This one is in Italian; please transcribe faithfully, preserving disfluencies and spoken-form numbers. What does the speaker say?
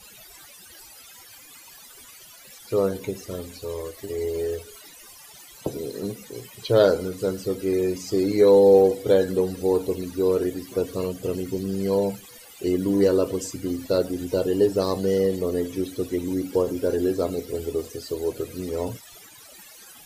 Sto in che senso? Che, cioè, nel senso che se io prendo un voto migliore rispetto a un altro amico mio e lui ha la possibilità di ridare l'esame, non è giusto che lui può ridare l'esame e prendere lo stesso voto del mio?